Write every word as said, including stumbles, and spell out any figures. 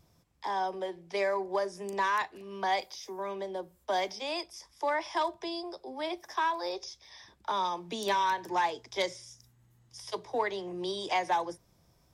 Um, there was not much room in the budget for helping with college, um, beyond like just supporting me as I was